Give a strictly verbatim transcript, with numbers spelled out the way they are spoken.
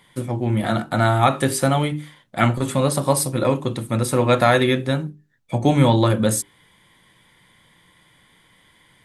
الحكومي. انا انا قعدت في ثانوي، انا ما كنتش في مدرسه خاصه في الاول، كنت في مدرسه لغات عادي جدا، حكومي والله. بس